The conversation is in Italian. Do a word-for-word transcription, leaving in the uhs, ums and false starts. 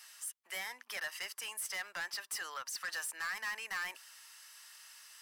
Then get a fifteen stem bunch of tulips for just nine ninety-nine.